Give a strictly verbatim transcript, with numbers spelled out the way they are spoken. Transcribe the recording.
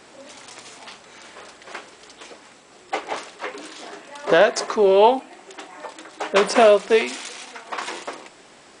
That's cool. That's healthy.